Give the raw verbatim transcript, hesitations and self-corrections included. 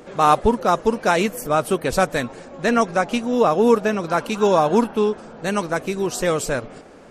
ba apurka-apurka hitz batzuk esaten. Denok dakigu agur, denok dakigu agurtu, denok dakigu zeo zer.